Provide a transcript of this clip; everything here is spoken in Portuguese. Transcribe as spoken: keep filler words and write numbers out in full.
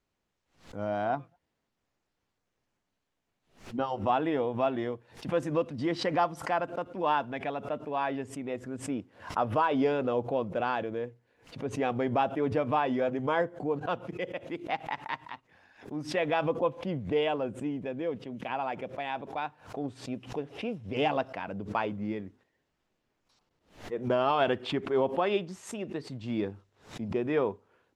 É. Não, valeu, valeu. Tipo assim, no outro dia chegava os caras tatuados, naquela tatuagem assim, né? Tipo assim, Havaiana ao contrário, né? Tipo assim, a mãe bateu de Havaiana e marcou na pele. Uns chegava com a fivela, assim, entendeu? Tinha um cara lá que apanhava com, a, com o cinto, com a fivela, cara, do pai dele. Não, era tipo, eu apanhei de cinto esse dia, entendeu?